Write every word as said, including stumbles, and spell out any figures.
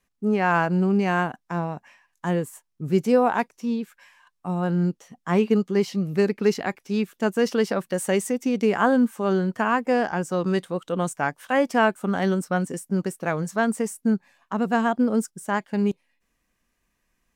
Ja, nun ja, äh, als Video-aktiv und eigentlich wirklich aktiv tatsächlich auf der SkyCity die allen vollen Tage, also Mittwoch, Donnerstag, Freitag von einundzwanzigsten bis dreiundzwanzigsten Aber wir haben uns gesagt, wenn